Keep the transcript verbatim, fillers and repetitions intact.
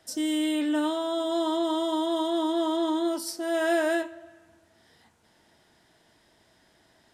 Silence.